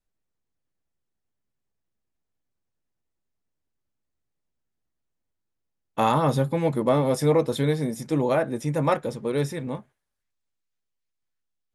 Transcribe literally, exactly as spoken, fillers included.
Ah, o sea, es como que van haciendo rotaciones en distintos lugares, distintas marcas, se podría decir, ¿no?